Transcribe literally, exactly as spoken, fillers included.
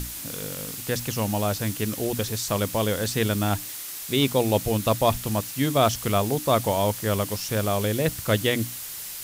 Keskisuomalaisenkin uutisissa oli paljon esillä nämä viikonlopun tapahtumat Jyväskylän Lutako-aukiolla, kun siellä oli Letka Jenk